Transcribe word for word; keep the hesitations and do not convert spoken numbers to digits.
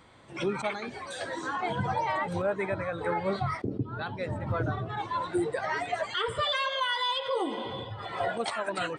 ভুলছ নাই মোরা দিকে কালকে বল গান গাইছে কয়টা দুইটা। আসসালামু আলাইকুম। উপস্থাপনা